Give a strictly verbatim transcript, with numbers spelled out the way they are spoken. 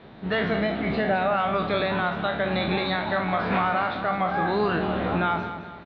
देख सकते हैं पीछे ढाबा, हम लोग चले नाश्ता करने के लिए। यहाँ का महाराष्ट्र का मशहूर नाश्ता